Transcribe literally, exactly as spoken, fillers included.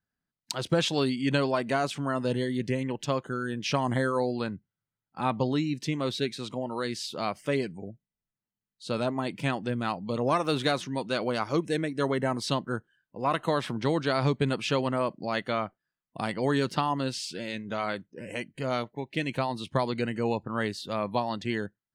especially, you know, like guys from around that area, Daniel Tucker and Sean Harrell, and I believe Team oh six is going to race uh, Fayetteville. So that might count them out. But a lot of those guys from up that way, I hope they make their way down to Sumter. A lot of cars from Georgia, I hope end up showing up, like uh, like Oreo Thomas and uh, heck, uh, well, Kenny Collins is probably going to go up and race uh, volunteer.